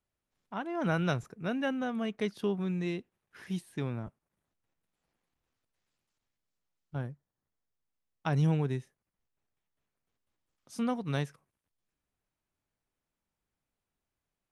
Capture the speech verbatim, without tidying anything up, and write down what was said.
あれは何なんですか？なんであんな毎回長文で不必要な。はい。あ、日本語です。そんなことないですか？